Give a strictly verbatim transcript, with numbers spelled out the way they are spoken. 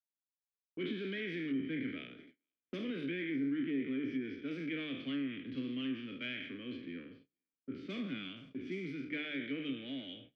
Which is amazing when you think about it. Someone as big as Enrique Iglesias doesn't get on a plane until the money's in the bank for most deals. But somehow, it seems this guy, Govind Lal,